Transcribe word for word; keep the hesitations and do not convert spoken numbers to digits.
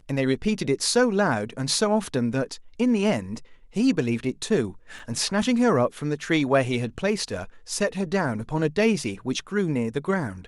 and they repeated it so loud and so often that, in the end, he believed it too, and snatching her up from the tree where he had placed her, set her down upon a daisy which grew near the ground.